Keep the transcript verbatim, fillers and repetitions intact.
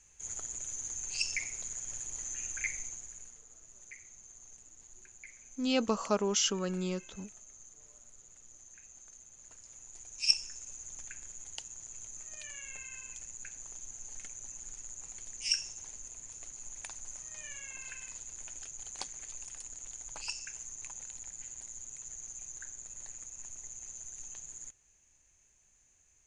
Неба хорошего нету.